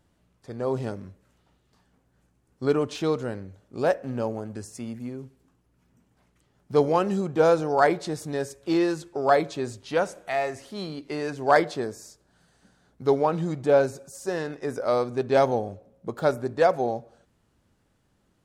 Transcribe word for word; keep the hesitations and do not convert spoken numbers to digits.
to know him. Little children, let no one deceive you. The one who does righteousness is righteous, just as he is righteous. The one who does sin is of the devil, because the devil